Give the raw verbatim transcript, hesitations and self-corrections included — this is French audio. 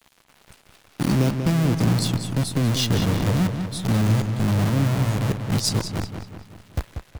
Bapak et Monsieur François Michel, son nom est Michel.